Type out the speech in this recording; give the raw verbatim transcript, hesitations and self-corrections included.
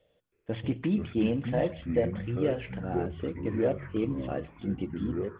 Das Gebiet jenseits der Trierer Straße gehört ebenfalls zum Gebiet